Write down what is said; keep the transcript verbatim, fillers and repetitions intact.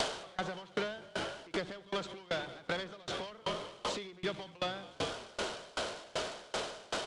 a casa vostra i que feu que l'Espluga, a través de l'esport, sigui millor poble